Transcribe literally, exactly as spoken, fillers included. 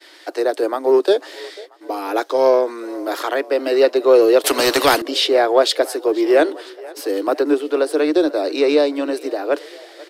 ateratu emango dute, ba, alako jarraipen mediatiko edo jartzu mediatiko handixeagoa eskatzeko bidean, ze ematen duzutela zer egiten, eta ia ia inon ez dira, ager.